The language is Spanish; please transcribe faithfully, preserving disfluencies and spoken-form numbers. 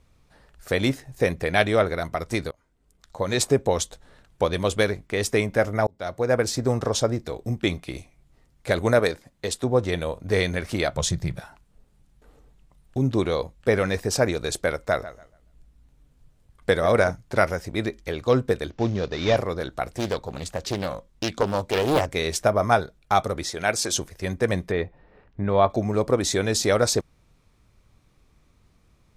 Feliz centenario al gran partido. Con este post podemos ver que este internauta puede haber sido un rosadito, un pinky, que alguna vez estuvo lleno de energía positiva. Un duro pero necesario despertar. Pero ahora, tras recibir el golpe del puño de hierro del Partido Comunista Chino y como creía que estaba mal aprovisionarse suficientemente, no acumuló provisiones y ahora se